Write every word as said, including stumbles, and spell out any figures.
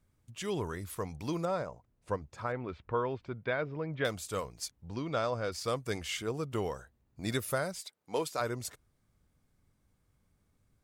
Jewelry from Blue Nile. From timeless pearls to dazzling gemstones, Blue Nile has something she'll adore. Need it fast? Most items